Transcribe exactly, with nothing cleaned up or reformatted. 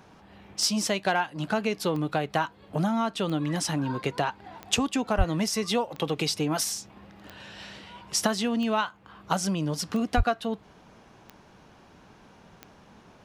震災からにかげつを迎えた女川町の皆さんに向けた町長からのメッセージをお届けしています。スタジオには安住のずぶたか町